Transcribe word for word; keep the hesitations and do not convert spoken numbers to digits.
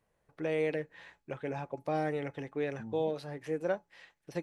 players, los que los acompañan, los que les cuidan las Mm. cosas, etcétera. Entonces